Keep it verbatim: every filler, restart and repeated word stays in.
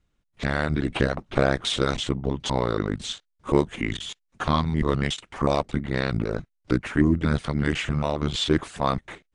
handicapped accessible toilets, cookies, communist propaganda, the true definition of a sick fuck.